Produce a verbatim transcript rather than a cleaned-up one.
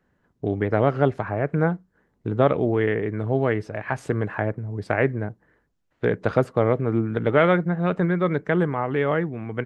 وبيتوغل في حياتنا لدر وان هو يس- يحسن من حياتنا ويساعدنا في اتخاذ قراراتنا، لدرجه ان احنا دلوقتي بنقدر نتكلم مع الاي اي وما